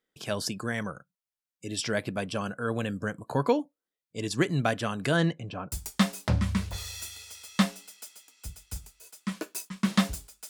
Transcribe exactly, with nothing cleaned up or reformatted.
Kelsey Grammer. It is directed by John Irwin and Brent McCorkle. It is written by John Gunn and John...